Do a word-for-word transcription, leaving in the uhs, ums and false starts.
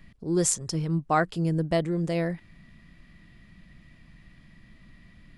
Listen to him barking in the bedroom there.